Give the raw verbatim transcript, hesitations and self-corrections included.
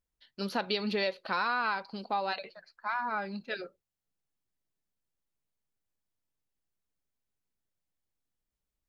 Não sabia onde eu ia ficar, com qual área que eu ia ficar, então.